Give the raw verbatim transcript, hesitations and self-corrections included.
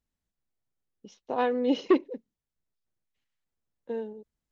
İster mi? Evet.